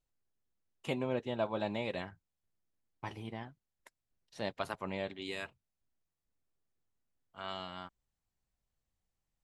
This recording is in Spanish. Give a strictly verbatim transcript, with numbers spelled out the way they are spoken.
¿Qué número tiene la bola negra? ¿Cuál era? Se me pasa por no ir al billar. Ah,